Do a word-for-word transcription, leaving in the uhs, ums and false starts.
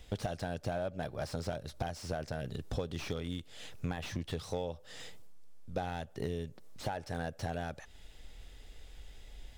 سلطنت طلب نگو، اصلا بحث سلطنت، پادشاهی، مشروطه خواه، بعد سلطنت طلب،